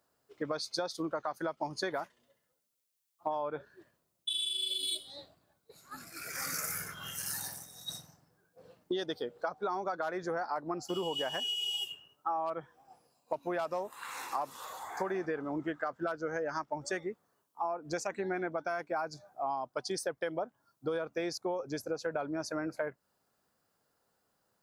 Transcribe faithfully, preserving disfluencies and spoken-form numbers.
कि बस जस्ट उनका काफिला पहुंचेगा और ये देखिए काफिलाओं का गाड़ी जो है आगमन शुरू हो गया है। और पप्पू यादव अब थोड़ी देर में उनकी काफिला जो है यहाँ पहुँचेगी। और जैसा कि मैंने बताया कि आज पच्चीस सितंबर दो हज़ार तेईस को जिस तरह से डालमिया सीमेंट फैक्ट्री